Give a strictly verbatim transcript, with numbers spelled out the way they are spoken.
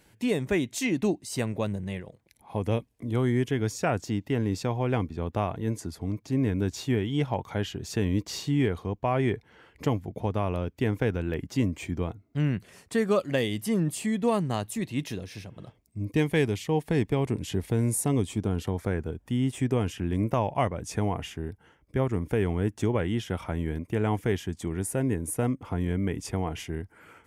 电费制度相关的内容。好的，由于这个夏季电力消耗量比较大，因此从今年的七月一号开始，限于七月和八月，政府扩大了电费的累进区段。嗯，这个累进区段呢，具体指的是什么呢？嗯，电费的收费标准是分三个区段收费的。第一区段是零到二百千瓦时，标准费用为九百一十韩元，电量费是九十三点三韩元每千瓦时。